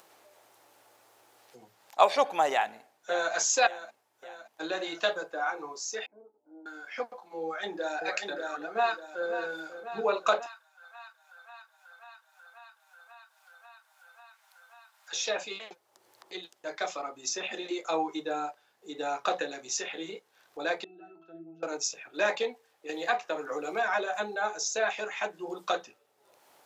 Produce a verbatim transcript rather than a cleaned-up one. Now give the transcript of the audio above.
أو حكمه يعني. الساحر الذي ثبت عنه السحر حكمه عند أكثر العلماء هو القتل. الشافعي إذا كفر بسحره أو إذا إذا قتل بسحره، ولكن لا يقتل بمجرد السحر. لكن يعني أكثر العلماء على أن الساحر حده القتل.